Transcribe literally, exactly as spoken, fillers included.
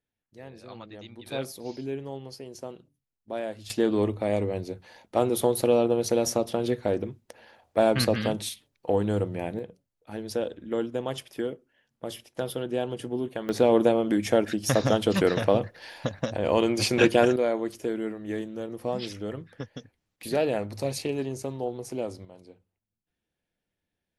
Yani E, ama canım ya dediğim bu gibi tarz hobilerin olmasa insan bayağı hiçliğe doğru kayar bence. Ben de son sıralarda mesela satranca kaydım. Bayağı bir hı hı. satranç oynuyorum yani. Hani mesela LoL'de maç bitiyor. Maç bittikten sonra diğer maçı bulurken mesela orada hemen bir üç artı iki satranç atıyorum falan. Yani onun dışında kendim de bayağı vakit ayırıyorum. Yayınlarını falan izliyorum. Güzel yani bu tarz şeyler insanın olması lazım bence.